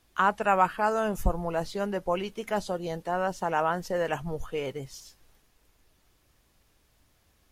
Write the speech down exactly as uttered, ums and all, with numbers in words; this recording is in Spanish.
Ha trabajado en formulación de políticas orientadas al avance de las mujeres.